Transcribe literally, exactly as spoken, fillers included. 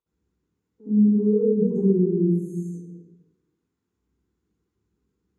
Meu Deus.